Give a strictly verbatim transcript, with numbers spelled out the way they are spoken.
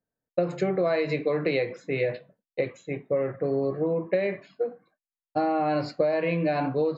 Substitute y is equal to x here. X equal to root x. Uh, squaring on both